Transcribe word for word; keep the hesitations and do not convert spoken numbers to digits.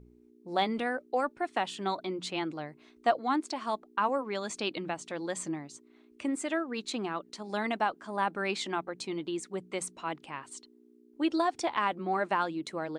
lender, or professional in Chandler that wants to help our real estate investor listeners, consider reaching out to learn about collaboration opportunities with this podcast. We'd love to add more value to our listeners.